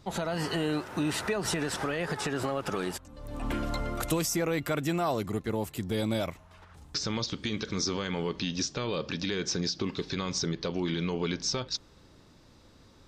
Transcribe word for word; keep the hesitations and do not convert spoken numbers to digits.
Успел через проехать через Новотроицк. Кто серые кардиналы группировки ДНР? Сама ступень так называемого пьедестала определяется не столько финансами того или иного лица.